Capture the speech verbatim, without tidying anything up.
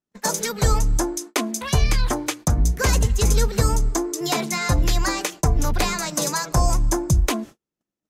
Люблю, гладить их люблю, нежно обнимать, ну прямо не могу.